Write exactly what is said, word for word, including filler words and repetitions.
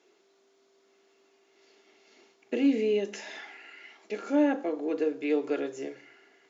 привет, какая погода в белгороде?